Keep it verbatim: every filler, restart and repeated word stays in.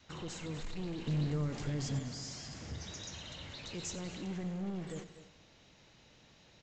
Khosrow, in your presence, it's like even me that